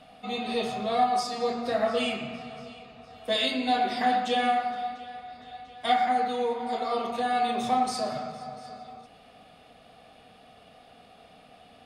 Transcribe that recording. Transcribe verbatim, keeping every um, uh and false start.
بالإخلاص والتعظيم، فإن الحج أحد الأركان الخمسة